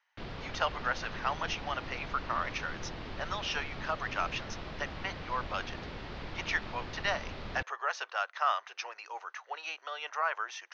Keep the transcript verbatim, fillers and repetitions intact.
You tell Progressive how much you want to pay for car insurance, and they'll show you coverage options that fit your budget. Get your quote today at Progressive dot com to join the over twenty-eight million drivers who